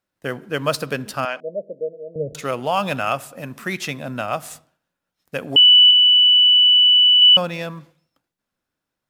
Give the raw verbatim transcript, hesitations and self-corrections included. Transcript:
There, there must have been time, there must have been in Lystra long enough and preaching enough that Iconium